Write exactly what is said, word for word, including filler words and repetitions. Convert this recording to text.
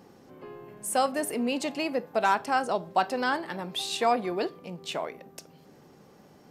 Serve this immediately with parathas or butter naan and I'm sure you will enjoy it.